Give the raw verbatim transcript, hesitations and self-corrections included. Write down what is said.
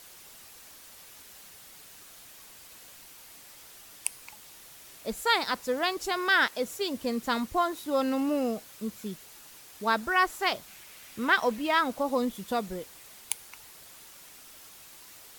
Esan atorenchema esi nkentamponsuo no mu nti wabra se ma obia nkọ ho nsutobre